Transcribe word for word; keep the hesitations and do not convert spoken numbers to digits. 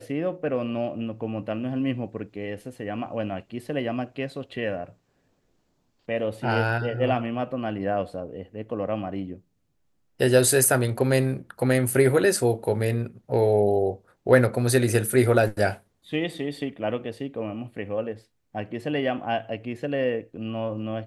parecido, pero no, no como tal no es el mismo, porque ese se llama, bueno, aquí se le llama queso cheddar, pero sí es, es de la Ah, misma tonalidad, o sea, es de color amarillo. ¿y allá ustedes también comen, comen frijoles o comen, o bueno, ¿cómo se le dice el frijol allá? Sí, sí, sí, claro que sí, comemos frijoles. Aquí se le llama, a- aquí se le, no, no es